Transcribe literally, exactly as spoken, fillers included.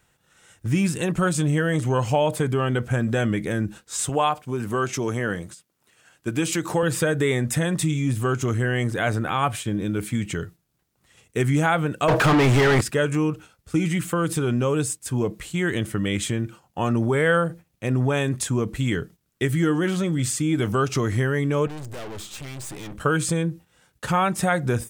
These in-person hearings were halted during the pandemic and swapped with virtual hearings. The district court said they intend to use virtual hearings as an option in the future. If you have an upcoming hearing scheduled, please refer to the notice to appear information on where and when to appear. If you originally received a virtual hearing notice that was changed to in-person, contact the